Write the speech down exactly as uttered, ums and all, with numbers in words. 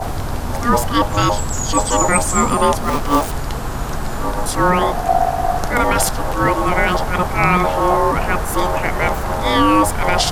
There's eight fish, just ten person, and that's what it is. Joy, on a Mexican boy the other night, I met a girl who had seen that man for years, and I